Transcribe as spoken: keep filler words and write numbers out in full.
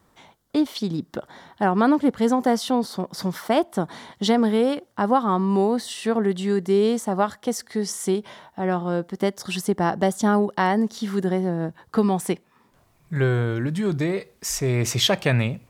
et Philippe. Alors maintenant que les présentations sont, sont faites, j'aimerais avoir un mot sur le duo D, savoir qu'est-ce que c'est. Alors euh, peut-être, je ne sais pas, Bastien ou Anne, qui voudrait euh, commencer ? Le, le duo D, c'est, c'est chaque année